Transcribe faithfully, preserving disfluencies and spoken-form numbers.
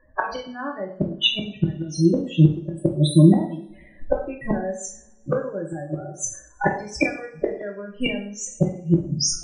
I did not, I think, change my resolution because there were so many, but because, little as I was, I discovered that there were hymns and hymns.